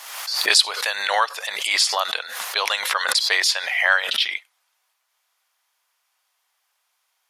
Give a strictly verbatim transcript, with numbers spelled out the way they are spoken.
is within North and East London, building from its base in Haringey.